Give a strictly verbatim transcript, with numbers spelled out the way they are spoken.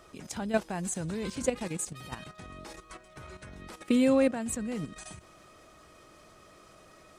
저녁 방송을 시작하겠습니다. 브이오에이 방송은